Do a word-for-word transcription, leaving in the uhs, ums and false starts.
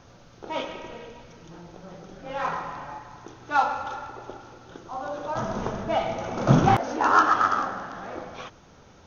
Hey, get out. Go. All those cars? Okay. Yes.